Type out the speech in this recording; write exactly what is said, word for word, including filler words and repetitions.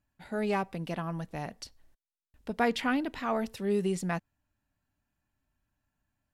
hurry up and get on with it. But by trying to power through these methods,